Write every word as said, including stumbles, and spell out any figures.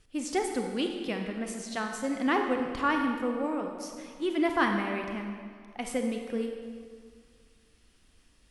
He's just a week younger, Missus Johnson, and I wouldn't tie him for worlds, even if I married him, I said meekly.